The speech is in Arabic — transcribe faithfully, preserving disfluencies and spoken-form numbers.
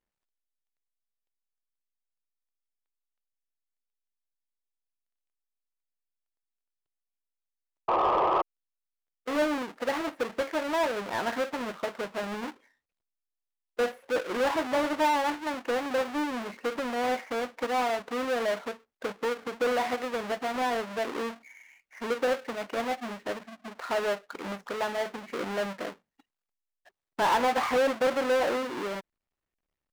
يعني كده احنا في الفكرة ان انا يعني انا خايفة من الخطوة فاهماني، بس الواحد برضه بقى مهما كان برضه مشكلته ان هو يخاف كده على طول ولا يحط خوف في كل حاجة زي ده فاهمة، هيفضل ايه خليك واقف في مكانك مش عارف تتحرك، الناس كلها عمالة تمشي الا انت. فانا بحاول برضه اللي هو ايه يعني